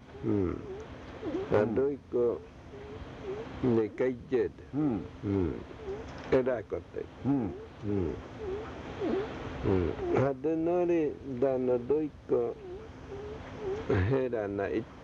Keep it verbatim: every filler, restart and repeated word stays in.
Hmm. Ada ikut ni kajet. Hmm. Hmm. Ada kotak. Hmm. Hmm. Hmm. Ada nari dan ada ikut hera na